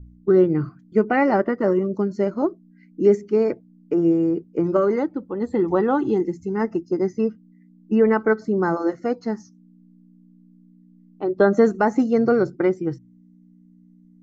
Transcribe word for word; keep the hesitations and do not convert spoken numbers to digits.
Bueno, yo para la otra te doy un consejo y es que eh, en Google tú pones el vuelo y el destino al que quieres ir y un aproximado de fechas. Entonces vas siguiendo los precios.